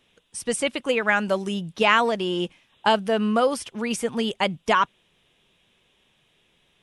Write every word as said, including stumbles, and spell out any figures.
specifically around the legality of the most recently adopted